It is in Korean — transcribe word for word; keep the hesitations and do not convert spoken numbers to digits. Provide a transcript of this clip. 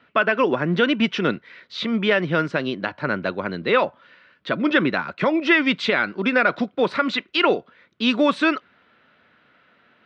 바닥을 완전히 비추는 신비한 현상이 나타난다고 하는데요. 자, 문제입니다. 경주에 위치한 우리나라 국보 삼십일 호, 이곳은